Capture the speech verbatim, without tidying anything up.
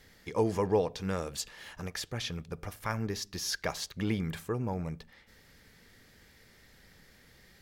The overwrought nerves, an expression of the profoundest disgust gleamed for a moment